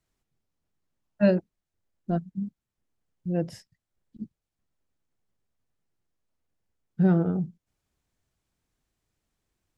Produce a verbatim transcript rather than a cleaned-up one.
Evet. Ha, evet. Ha.